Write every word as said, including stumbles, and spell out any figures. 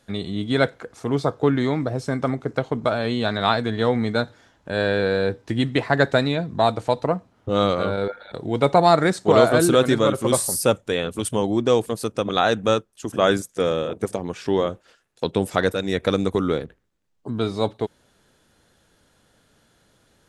يعني يجي لك فلوسك كل يوم، بحيث ان انت ممكن تاخد بقى ايه يعني العائد اليومي ده، اه تجيب بيه حاجة تانية بعد فترة. اه اه. اه وده طبعا ريسكه ولو في نفس اقل الوقت يبقى بالنسبة للتضخم. الفلوس ثابتة، يعني فلوس موجودة، وفي نفس الوقت من العائد بقى تشوف لو عايز ت- تفتح مشروع، تحطهم في حاجة تانية، الكلام ده كله يعني. بالظبط.